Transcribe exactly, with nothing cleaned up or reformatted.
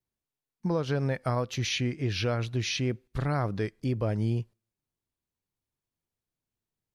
Блаженны алчущие и жаждущие правды, ибо они